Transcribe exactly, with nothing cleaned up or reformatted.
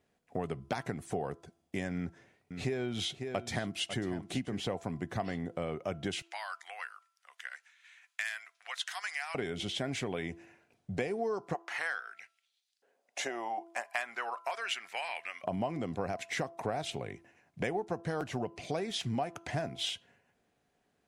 or the back and forth in his, his attempts to attempts keep himself from becoming a, a disbarred lawyer. Okay. And what's coming out is essentially they were prepared to, and there were others involved, among them perhaps Chuck Grassley, they were prepared to replace Mike Pence